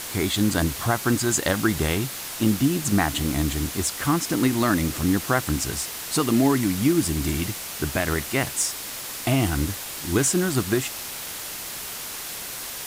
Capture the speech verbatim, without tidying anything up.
locations, and preferences every day, Indeed's matching engine is constantly learning from your preferences, so the more you use Indeed, the better it gets. And listeners of this